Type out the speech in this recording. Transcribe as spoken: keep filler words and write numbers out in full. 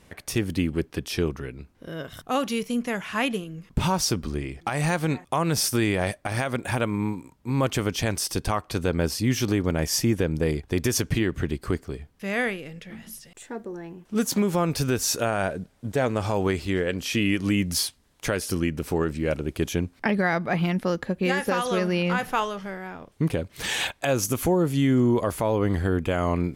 activity with the children. Ugh. Oh, do you think they're hiding? Possibly. I haven't, honestly, I, I haven't had a m- much of a chance to talk to them, as usually when I see them, they, they disappear pretty quickly. Very interesting. Troubling. Let's move on to this, uh, down the hallway here, and she leads... tries to lead the four of you out of the kitchen. I grab a handful of cookies yeah, I follow, as we leave. I follow her out. Okay. As the four of you are following her down